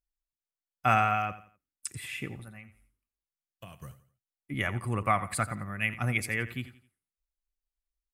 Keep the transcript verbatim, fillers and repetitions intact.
Uh, shit, what was her name? Barbara. Yeah, we'll call her Barbara because I can't remember her name. I think it's Aoki.